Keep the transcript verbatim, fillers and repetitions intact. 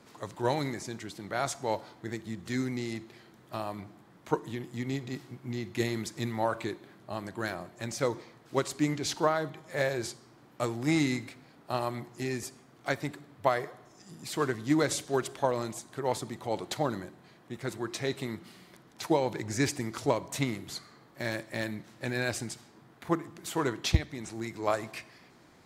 of growing this interest in basketball, we think you do need um, pro, you, you need need games in market on the ground. And so what's being described as a league um, is, I think, by sort of U S sports parlance, could also be called a tournament, because we're taking twelve existing club teams and, and, and in essence, put sort of a Champions League-like